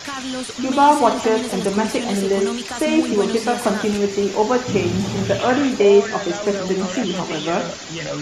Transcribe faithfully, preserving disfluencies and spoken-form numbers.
Cuba watchers and domestic analysts say he will give us continuity over change in the early days of his presidency, however.